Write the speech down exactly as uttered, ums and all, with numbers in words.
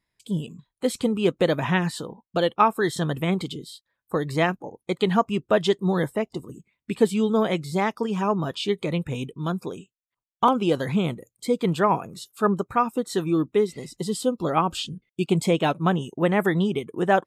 scheme. This can be a bit of a hassle, but it offers some advantages. For example, it can help you budget more effectively because you'll know exactly how much you're getting paid monthly. On the other hand, taking drawings from the profits of your business is a simpler option. You can take out money whenever needed without